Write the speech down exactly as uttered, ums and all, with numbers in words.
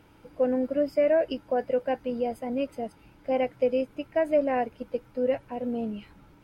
con un crucero y cuatro capillas anexas, características de la arquitectura armenia.